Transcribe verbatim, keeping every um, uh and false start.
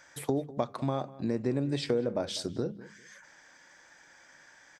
Soğuk bakma nedenim de şöyle başladı.